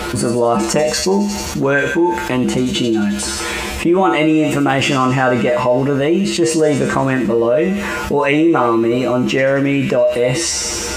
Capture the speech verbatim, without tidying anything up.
of Life textbook, workbook and teaching notes. If you want any information on how to get hold of these, just leave a comment below or email me on jeremy dot s